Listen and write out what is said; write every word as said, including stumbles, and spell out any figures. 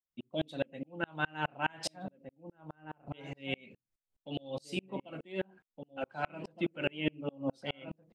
Y concha, tengo una mala racha, tengo una mala racha de como cinco partidas, como cada rato estoy perdiendo, no sé,